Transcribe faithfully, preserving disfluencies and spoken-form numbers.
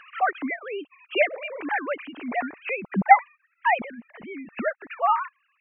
Unfortunately, here we are wishing to demonstrate the best items of his repertoire.